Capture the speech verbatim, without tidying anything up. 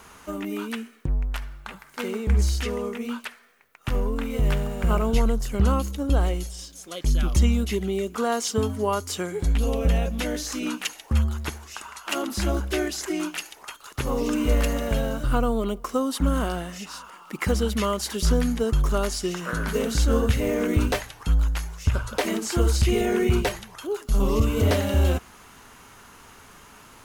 Tell me my favorite story. Oh yeah. I don't wanna turn off the lights, lights out, until you give me a glass of water. Lord have mercy, I'm so thirsty. Oh yeah. I don't wanna close my eyes, because there's monsters in the closet. They're so hairy and so scary. Oh yeah.